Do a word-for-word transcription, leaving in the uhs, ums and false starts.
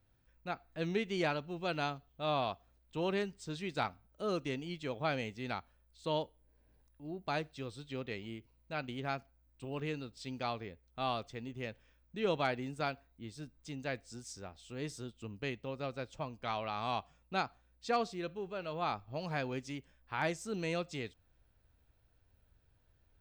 那 NVIDIA 的部分呢？哦，昨天持续涨 二点一九块美金啊，收五百九十九点一，那离它昨天的新高点啊、哦，前一天六百零三也是近在咫尺啊，随时准备都要再创高了啊、哦。那消息的部分的话，鸿海危机还是没有解除。